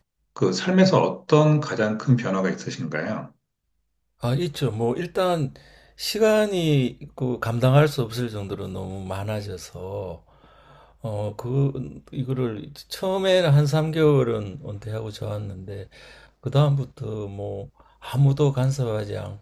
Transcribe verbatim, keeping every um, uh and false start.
그 삶에서 어떤 가장 큰 변화가 있으신가요? 아, 있죠. 뭐 일단 시간이 그 감당할 수 없을 정도로 너무 많아져서 어, 그 이거를 처음에는 한 삼 개월은 은퇴하고 좋았는데 그다음부터 뭐 아무도 간섭하지 않고